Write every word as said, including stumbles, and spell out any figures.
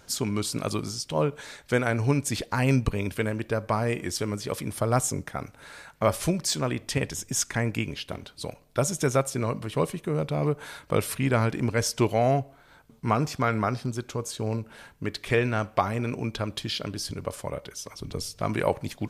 zu müssen. Also es ist toll, wenn ein Hund sich einbringt, wenn er mit dabei ist, wenn man sich auf ihn verlassen kann. Aber Funktionalität, es ist kein Gegenstand. So, das ist der Satz, den ich häufig gehört habe, weil Frieda halt im Restaurant manchmal in manchen Situationen mit Kellnerbeinen unterm Tisch ein bisschen überfordert ist. Also das, da haben wir auch nicht gut